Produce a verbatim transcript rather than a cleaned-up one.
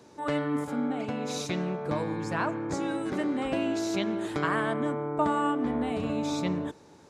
Information goes out to the nation, an abomination.